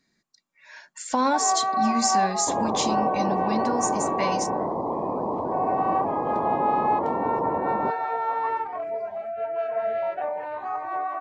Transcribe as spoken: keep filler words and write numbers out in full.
Fast user switching in Windows is based